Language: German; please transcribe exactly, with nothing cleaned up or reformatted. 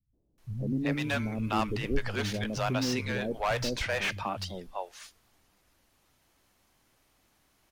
Eminem nahm den Begriff in seiner Single "White Trash Party" auf.